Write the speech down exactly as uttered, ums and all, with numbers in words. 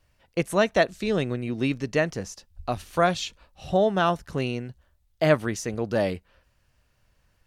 It's like that feeling when you leave the dentist, a fresh, whole mouth clean every single day.